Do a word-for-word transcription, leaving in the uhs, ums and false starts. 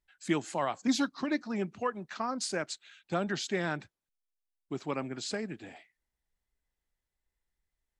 feel far off. These are critically important concepts to understand with what I'm going to say today.